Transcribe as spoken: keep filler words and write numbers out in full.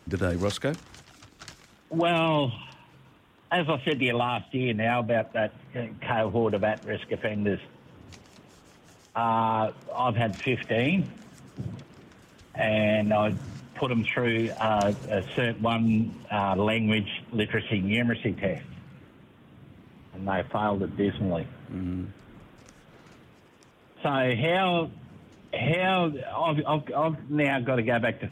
Good day, Roscoe. Well, as I said to you last year now about that cohort of at-risk offenders, uh, I've had fifteen, and I put them through uh, a Cert one uh, language literacy numeracy test, and they failed it dismally. Mm. So how how I've, I've, I've now got to go back to